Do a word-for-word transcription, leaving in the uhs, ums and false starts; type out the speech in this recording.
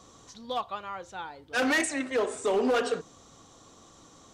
luck on our side. Like, that makes me feel so much